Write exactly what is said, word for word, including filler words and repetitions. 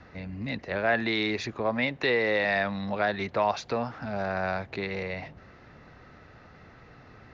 E niente, il rally sicuramente è un rally tosto, eh, che